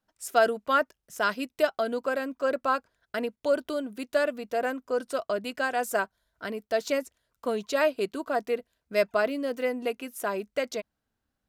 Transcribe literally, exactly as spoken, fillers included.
स्वरुपांत साहित्य अनुकरण करपाक आनी परतून वितर वितरण करचो अधिकार आसा आनी तशेंच खंयच्याय हेतूखातीर वेपारी नदरेन लेगीत साहित्याचें